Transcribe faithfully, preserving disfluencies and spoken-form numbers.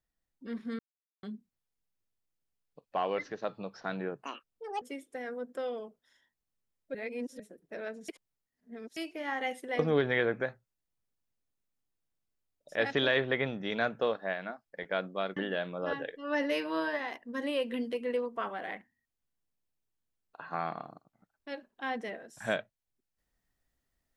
हम्म। Powers के साथ नुकसान भी होता चीज तो है वो तो पूरा गेम कर सकते हैं बस। ठीक है यार, ऐसी है, लाइफ। उसमें कुछ नहीं कर सकते। ऐसी लाइफ लेकिन जीना तो है ना, एक आध बार मिल जाए मजा आ जाएगा। भले ही वो भले ही एक घंटे के लिए वो पावर आए, हाँ। पर आ जाए बस। है।